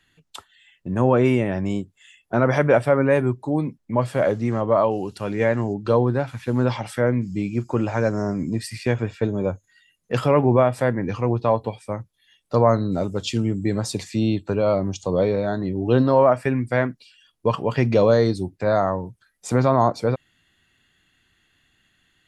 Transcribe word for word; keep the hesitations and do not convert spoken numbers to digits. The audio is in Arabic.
ان هو ايه يعني. انا بحب الافلام اللي هي بتكون مافيا قديمه بقى وايطاليانو والجو ده، فالفيلم ده حرفيا بيجيب كل حاجه انا نفسي فيها في الفيلم ده. اخراجه بقى فاهم، الاخراج بتاعه تحفه. طبعا الباتشينو بيمثل فيه بطريقه مش طبيعيه يعني، وغير ان هو بقى فيلم فاهم، واخ- واخد جوائز وبتاع. سمعت عنه سمعت